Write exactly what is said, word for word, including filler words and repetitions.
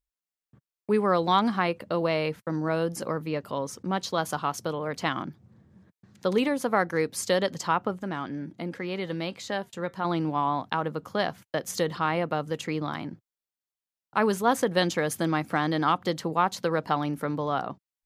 We were a long hike away from roads or vehicles, much less a hospital or town. The leaders of our group stood at the top of the mountain and created a makeshift rappelling wall out of a cliff that stood high above the tree line. I was less adventurous than my friend and opted to watch the rappelling from below.